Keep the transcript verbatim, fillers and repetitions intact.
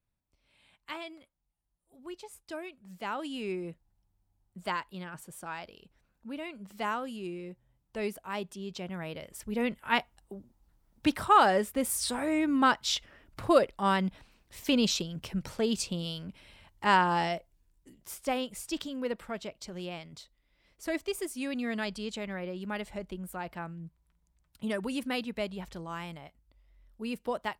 And we just don't value that in our society. We don't value those idea generators. We don't, I, because there's so much put on finishing, completing, uh, staying, sticking with a project till the end. So if this is you and you're an idea generator, you might have heard things like, um, you know, well, you've made your bed, you have to lie in it. Well, you've bought that